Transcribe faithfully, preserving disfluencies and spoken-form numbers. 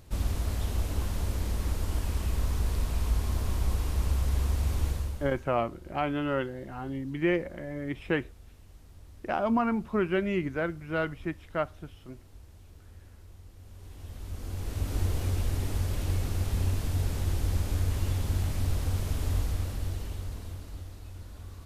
Evet abi. Aynen öyle. Yani bir de e, şey ya umarım projen iyi gider. Güzel bir şey çıkartırsın.